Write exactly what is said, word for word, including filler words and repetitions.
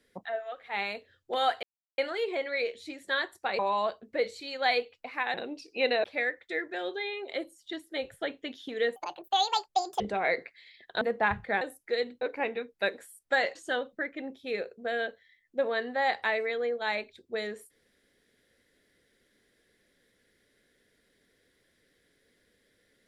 Oh, okay. Well, Emily Henry, she's not spiteful, but she like had, you know, character building. It just makes like the cutest, like it's very like faint and dark. Um, the background is good kind of books, but so freaking cute. The the one that I really liked was